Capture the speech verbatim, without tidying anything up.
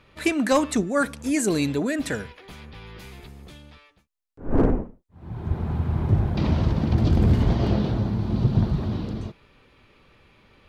him go to work easily in the winter.